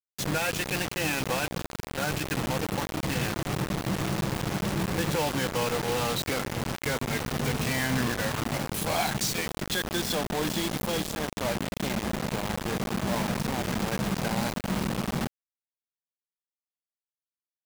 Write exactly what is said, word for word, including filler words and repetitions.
It's magic in a can, bud. Magic in a motherfucking can. They told me about it while I was getting, getting the, the can or whatever, but fuck's sake. Check this out, boys. eighty-five cents on the can. Oh, it's not gonna let me down.